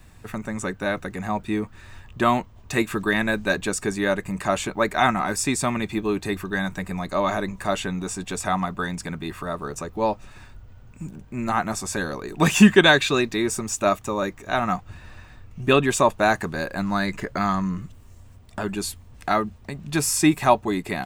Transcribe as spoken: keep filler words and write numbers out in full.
different things like that that can help you. Don't take for granted that just because you had a concussion, like, I don't know, I see so many people who take for granted thinking like, oh, I had a concussion, this is just how my brain's going to be forever. It's like, well, not necessarily. Like, you could actually do some stuff to, like, I don't know, build yourself back a bit. And like, um, I would just, I would just seek help where you can.